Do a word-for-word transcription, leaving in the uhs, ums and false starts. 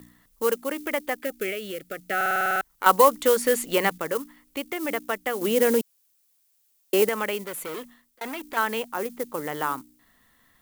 ஒரு குறிப்பிடத்தக்க பிழை ஏற்பட்டால் அபோப்டோசிஸ் எனப்படும் திட்டமிடப்பட்ட உயிரணு சேதமடைந்த செல் தன்னைத்தானே அழித்துக் கொள்ளலாம்.